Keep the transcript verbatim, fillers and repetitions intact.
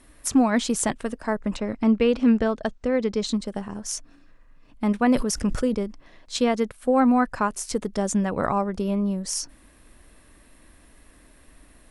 Once more she sent for the carpenter, and bade him build a third addition to the house. And when it was completed, she added four more cots to the dozen that were already in use.